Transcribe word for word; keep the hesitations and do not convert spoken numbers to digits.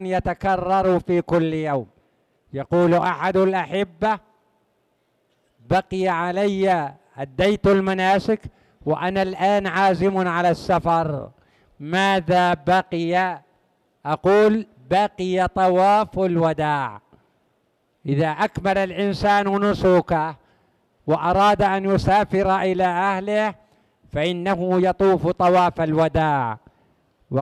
يتكرر في كل يوم. يقول أحد الأحبة: بقي علي أديت المناسك وأنا الآن عازم على السفر، ماذا بقي؟ أقول: بقي طواف الوداع. إذا أكمل الإنسان نسكه وأراد أن يسافر إلى أهله فإنه يطوف طواف الوداع.